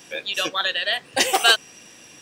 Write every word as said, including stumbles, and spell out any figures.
You don't want to edit it? But